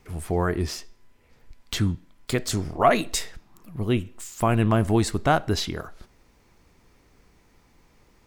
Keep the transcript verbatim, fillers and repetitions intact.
for is to get to write. Really finding my voice with that this year.